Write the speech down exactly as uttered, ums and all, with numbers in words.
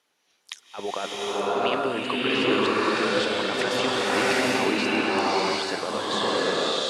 Abogado, miembro del Congreso de los Diputados por la fracción política maurista, Conservadores.